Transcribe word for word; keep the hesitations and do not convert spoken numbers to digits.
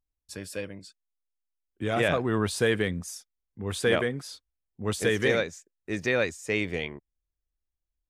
Say savings. Yeah, I yeah. thought we were savings. We're savings. Yep. We're saving. It's daylight, it's daylight saving.